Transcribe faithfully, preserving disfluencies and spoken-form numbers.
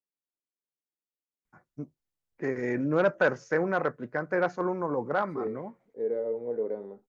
Que no era per se una replicante, era solo un holograma, sí, ¿no? Era un holograma.